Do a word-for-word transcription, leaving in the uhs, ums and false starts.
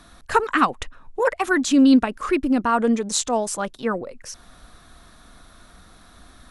Come out! Whatever do you mean by creeping about under the stalls like earwigs?